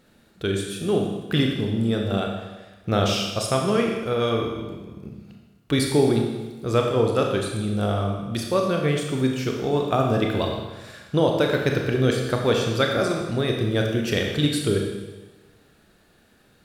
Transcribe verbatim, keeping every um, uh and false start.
То есть, ну, кликнул не на наш основной э, поисковый запрос, да, то есть не на бесплатную органическую выдачу, а на рекламу. Но так как это приносит к оплаченным заказам, мы это не отключаем. Клик стоит